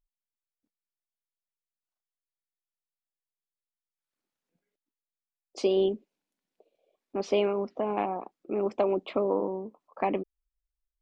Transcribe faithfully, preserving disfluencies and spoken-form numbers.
Sí, no sé, me gusta, me gusta mucho Harvey.